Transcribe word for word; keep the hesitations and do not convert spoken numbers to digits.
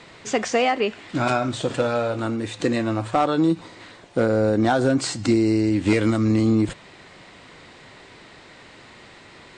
Sakizay ary misaotra nanome fitenenana farany ny azany tsy de verina amin'ny